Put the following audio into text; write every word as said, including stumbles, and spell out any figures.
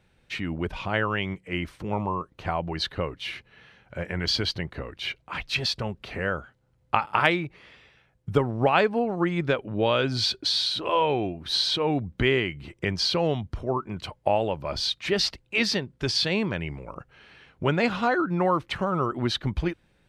with hiring a former Cowboys coach, uh, an assistant coach. I just don't care. I, I the rivalry that was so, so big and so important to all of us just isn't the same anymore. When they hired Norv Turner, it was completely